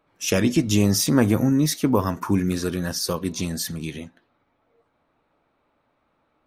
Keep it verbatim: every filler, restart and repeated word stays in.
شریک جنسی مگه اون نیست که با هم پول میذارین از ساق جنس میگیرین؟